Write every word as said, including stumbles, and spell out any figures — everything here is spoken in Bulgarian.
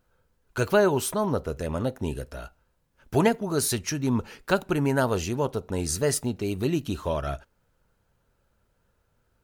Каква е основната тема на книгата? Понякога се чудим как преминава животът на известните и велики хора.